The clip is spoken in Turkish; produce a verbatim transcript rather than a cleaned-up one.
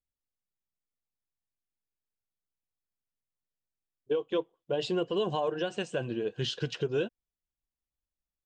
Yok yok. Ben şimdi hatırladım. Haruncan seslendiriyor. Hış Hıçkıdığı.